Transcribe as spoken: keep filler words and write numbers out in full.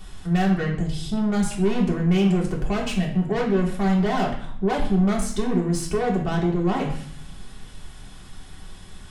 remembered that he must read the remainder of the parchment in order to find out what he must do to restore the body to life.